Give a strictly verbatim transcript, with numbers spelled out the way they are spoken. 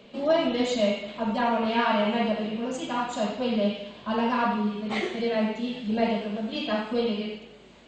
Due invece abbiamo le aree a media pericolosità, cioè quelle allagabili per, per eventi di media probabilità, quelle che